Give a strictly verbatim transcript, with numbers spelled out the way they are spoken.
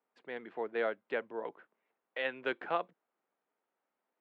man before they are dead broke. And the cup